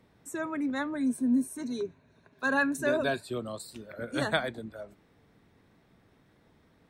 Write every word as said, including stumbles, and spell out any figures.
So many memories in the city, but I'm so... That's your nose. Yeah. I don't have...